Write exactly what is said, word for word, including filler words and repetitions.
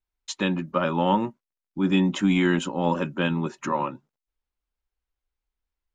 extended by long; within two years all had been withdrawn.